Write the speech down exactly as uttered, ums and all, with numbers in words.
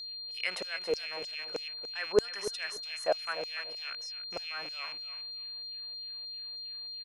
He interrupted energetically. I will distress myself on your account, my Mondo.